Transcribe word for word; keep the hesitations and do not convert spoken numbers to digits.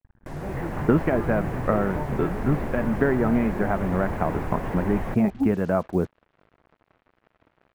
Those guys have are those, at a very young age they're having erectile dysfunction. Like they can't get it up with